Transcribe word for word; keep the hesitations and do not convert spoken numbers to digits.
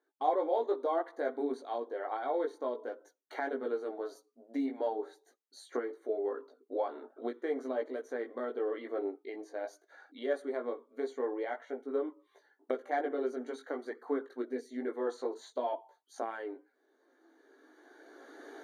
out of all the dark taboos out there, I always thought that cannibalism was the most straightforward one. With things like, let's say, murder or even incest, yes, we have a visceral reaction to them, but cannibalism just comes equipped with this universal stop sign.